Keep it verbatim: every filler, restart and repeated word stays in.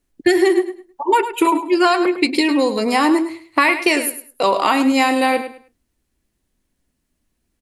Ama çok güzel bir fikir buldun. Yani herkes o aynı yerler